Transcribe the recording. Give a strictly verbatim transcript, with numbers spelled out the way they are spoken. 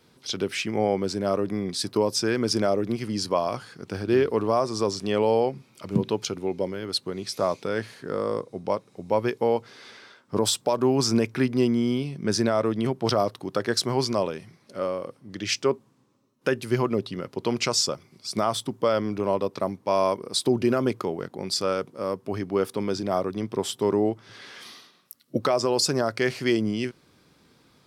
především o mezinárodní situaci, mezinárodních výzvách. Tehdy od vás zaznělo, a bylo to před volbami ve Spojených státech, oba, obavy o rozpadu, zneklidnění mezinárodního pořádku, tak jak jsme ho znali. Když to teď vyhodnotíme po tom čase, s nástupem Donalda Trumpa, s tou dynamikou, jak on se pohybuje v tom mezinárodním prostoru, ukázalo se nějaké chvění?